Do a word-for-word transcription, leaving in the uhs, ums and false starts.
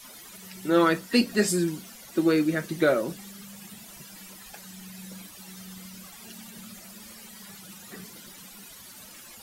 No, I think this is the way we have to go.